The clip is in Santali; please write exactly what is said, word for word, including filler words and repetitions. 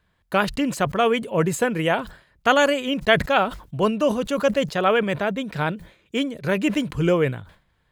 ᱠᱟᱥᱴᱤᱝ ᱥᱟᱯᱲᱟᱣᱤᱡ ᱚᱰᱤᱥᱚᱱ ᱨᱮᱭᱟᱜ ᱛᱟᱞᱟᱨᱮ ᱤᱧ ᱴᱟᱴᱠᱟ ᱵᱚᱱᱫᱚ ᱦᱚᱪᱚ ᱠᱟᱛᱮ ᱪᱟᱞᱟᱣᱮ ᱢᱮᱛᱟᱫᱤᱧ ᱠᱷᱟᱱ ᱤᱧ ᱨᱟᱹᱜᱤᱛᱮᱧ ᱯᱷᱩᱞᱟᱹᱣ ᱮᱱᱟ ᱾